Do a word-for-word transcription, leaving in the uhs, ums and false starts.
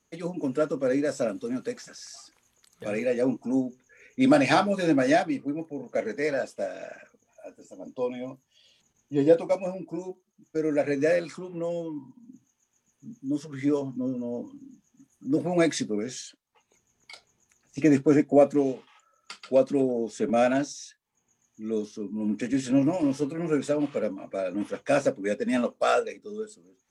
ellos un contrato para ir a San Antonio, Texas, yeah. para ir allá a un club. Y manejamos desde Miami, fuimos por carretera hasta, hasta San Antonio. Y allá tocamos en un club, pero la realidad del club no, no surgió, no, no, no fue un éxito, ¿ves? Así que después de cuatro, cuatro semanas, los, los muchachos dicen, no, no, nosotros nos regresamos para, para nuestras casas, porque ya tenían los padres y todo eso, ¿ves?